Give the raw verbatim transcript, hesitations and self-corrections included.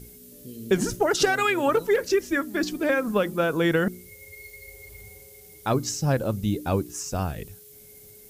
Yeah. Is this foreshadowing? What if we actually see a fish with hands like that later? Outside of the outside.